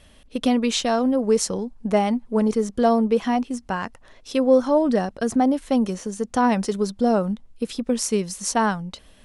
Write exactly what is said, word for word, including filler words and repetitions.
He can be shown a whistle, then, when it is blown behind his back, he will hold up as many fingers as the times it was blown, if he perceives the sound.